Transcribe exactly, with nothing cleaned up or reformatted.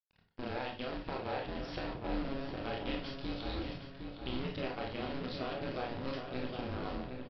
Rayonverwaltungszentrum Rajenski, die mit der Rajon-Musabe beim ursprünglichen Namen